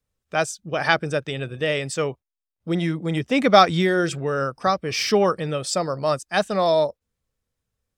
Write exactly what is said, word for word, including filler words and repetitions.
That's what happens at the end of the day. And so when you when you think about years where crop is short in those summer months, ethanol